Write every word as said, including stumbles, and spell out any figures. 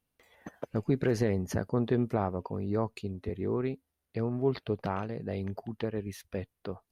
la cui presenza contemplava con gli occhi interiori e un volto tale da incutere rispetto.